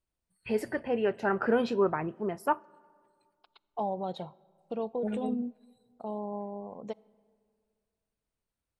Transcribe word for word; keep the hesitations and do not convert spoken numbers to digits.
데스크 테리어처럼 그런 식으로 많이 꾸몄어? 어, 맞아. 그러고 음. 좀, 어, 네.